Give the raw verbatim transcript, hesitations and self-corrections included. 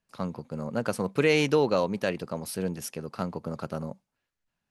韓国の。なんかそのプレイ動画を見たりとかもするんですけど、韓国の方の。